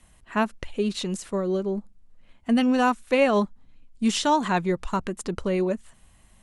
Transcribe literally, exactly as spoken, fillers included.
Have patience for a little, and then without fail you shall have your puppets to play with.